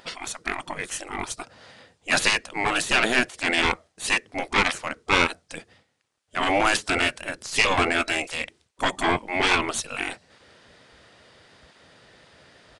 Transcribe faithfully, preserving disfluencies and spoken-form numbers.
se pelko yksin alasta. Ja sit mä olin siellä hetken ja sit mun kahdeksan päättyi. Ja mä muistan, että et silloin jotenkin koko maailma silleen